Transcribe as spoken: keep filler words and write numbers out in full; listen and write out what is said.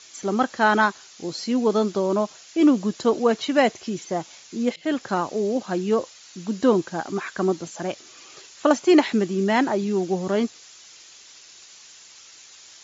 isla markaana uu sii wadan doono inuu guto waajibaadkiisa iyo xilka uu u hayo guddoonka maxkamadda sare. Falastiin Axmed Iimaan ayuu ugu horeyn